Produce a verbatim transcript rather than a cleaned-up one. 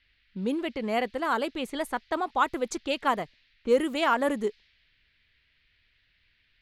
மின்வெட்டு நேரத்துல அலைபேசில சத்தமா பாட்டு வச்சு கேக்காத, தெருவே அலறுது.